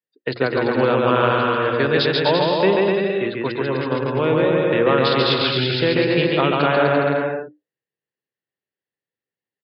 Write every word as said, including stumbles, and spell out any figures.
Es la que acumula más reacciones, once, y después tenemos un nueve de Banshee Suicide y Al Qaeda.